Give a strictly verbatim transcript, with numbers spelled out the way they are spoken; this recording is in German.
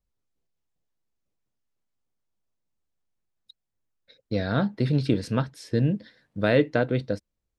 Ja, definitiv. Das macht Sinn, weil dadurch, dass